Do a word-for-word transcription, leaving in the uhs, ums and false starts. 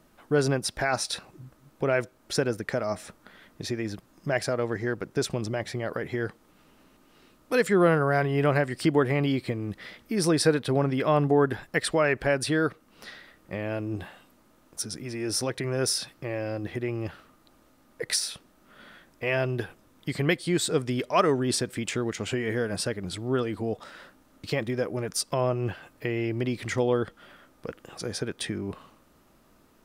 resonance past what I've set as the cutoff. You see these max out over here, but this one's maxing out right here. But if you're running around and you don't have your keyboard handy, you can easily set it to one of the onboard X Y pads here. And it's as easy as selecting this and hitting X. And you can make use of the auto reset feature, which I'll show you here in a second. It's really cool. You can't do that when it's on a MIDI controller, but as I set it to